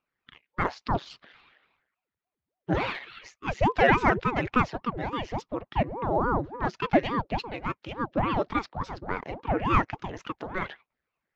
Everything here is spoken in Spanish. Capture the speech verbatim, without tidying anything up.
Estos... Es interesante del caso que me dices porque no, no es que te diga que es negativo, pero hay otras cosas más de prioridad que tienes que tomar.